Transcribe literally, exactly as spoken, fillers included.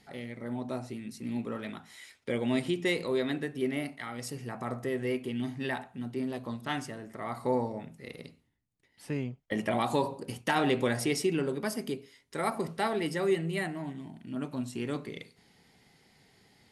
eh, remota sin, sin ningún problema. Pero como dijiste, obviamente tiene a veces la parte de que no es la, no tiene la constancia del trabajo, eh, Sí, el trabajo estable, por así decirlo. Lo que pasa es que trabajo estable ya hoy en día no, no, no lo considero que